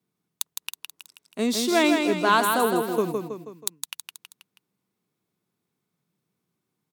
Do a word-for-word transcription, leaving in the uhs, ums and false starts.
Nhwiren ebaasa wɔ fam.